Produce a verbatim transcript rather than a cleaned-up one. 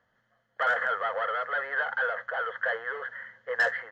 para salvaguardar la vida a los, a los caídos en accidentes.